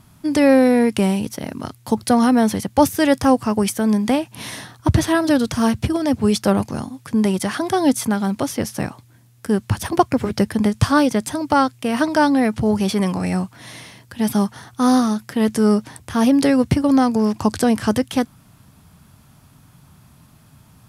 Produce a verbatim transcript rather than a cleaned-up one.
힘들게 이제 막 걱정하면서 이제 버스를 타고 가고 있었는데 앞에 사람들도 다 피곤해 보이시더라고요. 근데 이제 한강을 지나가는 버스였어요. 그 창밖을 볼 때. 근데 다 이제 창밖에 한강을 보고 계시는 거예요. 그래서 아 그래도 다 힘들고 피곤하고 걱정이 가득했